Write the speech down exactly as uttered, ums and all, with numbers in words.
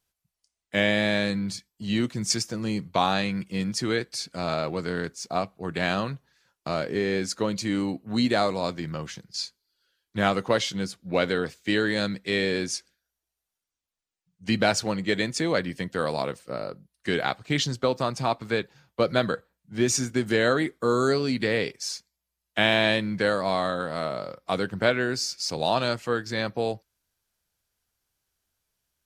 and you consistently buying into it, uh, whether it's up or down, uh, is going to weed out a lot of the emotions. Now, the question is whether Ethereum is the best one to get into. I do think there are a lot of uh, good applications built on top of it. But remember, this is the very early days. And there are uh, other competitors, Solana, for example.